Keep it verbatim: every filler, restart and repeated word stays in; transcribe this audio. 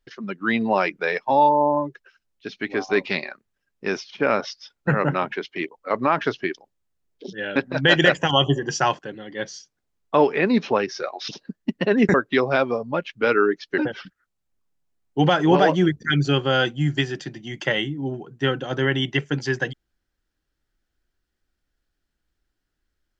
from the green light, they honk just because wow. they can. It's just, they're obnoxious people. Obnoxious people. Yeah, maybe next time I'll visit the South then, I guess. Oh, any place else. Any park, you'll have a much better experience. What about, what well, about you in terms of uh, you visited the U K? There, are there any differences that you